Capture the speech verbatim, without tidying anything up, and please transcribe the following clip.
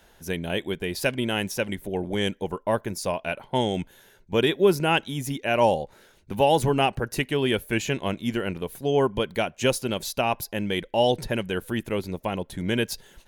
Wednesday night with a seventy-nine seventy-four win over Arkansas at home, but it was not easy at all. The Vols were not particularly efficient on either end of the floor, but got just enough stops and made all ten of their free throws in the final two minutes.